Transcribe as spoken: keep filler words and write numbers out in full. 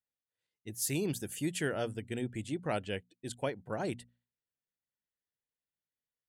It seems the future of the G N U P G project is quite bright.